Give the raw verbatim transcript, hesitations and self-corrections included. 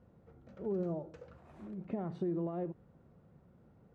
Well, you can't see the label.